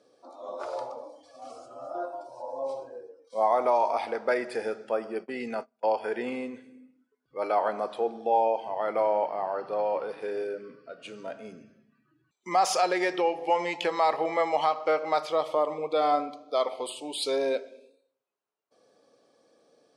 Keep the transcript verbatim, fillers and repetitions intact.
وعلى أهل بيته الطيبين الطاهرين ولعنة الله على أعدائهم أجمعين. مسئله دومی که مرحوم محقق مطرح فرمودند در خصوص